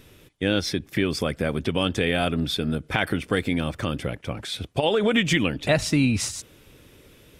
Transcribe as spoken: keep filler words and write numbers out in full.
Yes, it feels like that with Davante Adams and the Packers breaking off contract talks. Paulie, what did you learn today? S E C